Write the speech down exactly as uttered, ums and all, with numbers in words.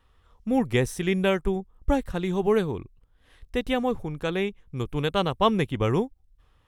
মোৰ গেছ চিলিণ্ডাৰটো প্ৰায় খালী হ'বৰে হ'ল। তেতিয়া মই সোনকালেই নতুন এটা নাপাম নেকি বাৰু?